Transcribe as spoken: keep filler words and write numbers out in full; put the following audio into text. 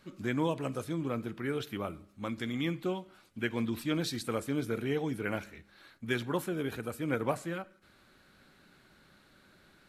de nueva plantación durante el periodo estival, mantenimiento de conducciones e instalaciones de riego y drenaje, desbroce de vegetación herbácea